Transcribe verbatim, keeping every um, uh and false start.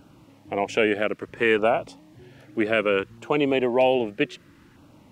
and I'll show you how to prepare that. We have a twenty metre roll of bit